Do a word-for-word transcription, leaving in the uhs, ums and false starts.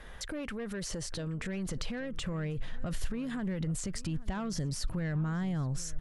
This great river system drains a territory of three hundred sixty thousand square miles.